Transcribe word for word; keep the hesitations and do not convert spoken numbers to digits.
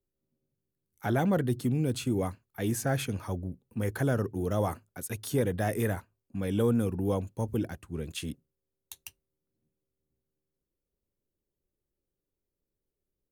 Alamar da ke nuna cewa a yi sashen hagu mai kalar ɗorawa a tsakiyar da'ira mai launin ruwan purple a Turance.